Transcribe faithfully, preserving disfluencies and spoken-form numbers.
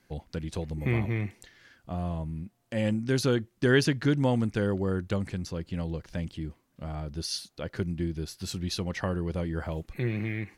that he told them about. Mm-hmm. Um, and there's a there is a good moment there where Duncan's like, you know, look, thank you. Uh, this I couldn't do this. This would be so much harder without your help. Mm-hmm.